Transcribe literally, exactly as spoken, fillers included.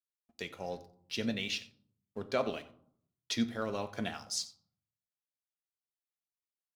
they called gemination, or doubling, two parallel canals.